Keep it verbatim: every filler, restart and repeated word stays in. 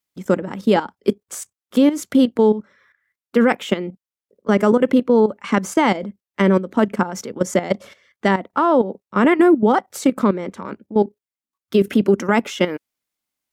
you thought about here. It gives people direction. Like a lot of people have said, and on the podcast it was said that, oh, I don't know what to comment on. Well, give people direction.